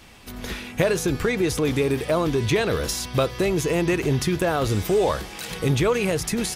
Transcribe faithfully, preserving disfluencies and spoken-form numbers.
Hedison previously dated Ellen DeGeneres, but things ended in two thousand four, and Jody has two